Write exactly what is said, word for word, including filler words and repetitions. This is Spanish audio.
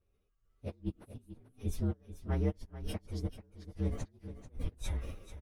en mayores mayores de defensa.